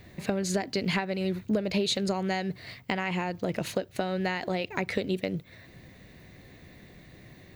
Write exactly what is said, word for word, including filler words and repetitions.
phones that didn't have any limitations on them, and I had like a flip phone that like I couldn't even